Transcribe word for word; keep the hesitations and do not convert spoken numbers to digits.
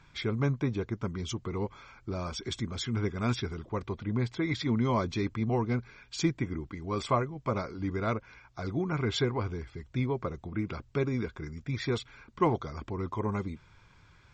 inicialmente, ya que también superó las estimaciones de ganancias del cuarto trimestre y se unió a J P Morgan, Citigroup y Wells Fargo para liberar algunas reservas de efectivo para cubrir las pérdidas crediticias provocadas por el coronavirus.